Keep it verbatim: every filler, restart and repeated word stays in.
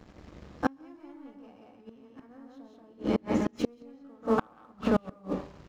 A few men may get angry and others shy away as situations go out of control.